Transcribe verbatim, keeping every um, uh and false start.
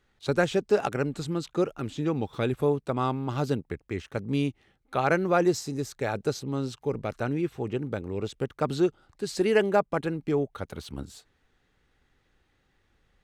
سدہَ شیتھ تہٕ اکنمتھَ منٛز کٔر أمۍ سٕنٛدٮ۪و مُخٲلِفو تمام محاذن پٮ۪ٹھ پیش قدمی، کارن والیس سٕنٛدِس قیادتس منٛز کوٚر برطانوی فوجن بنگلورس پٮ۪ٹھ قبضہٕ، تہٕ سری رنگاپٹم پیوٚو خطرس منٛز۔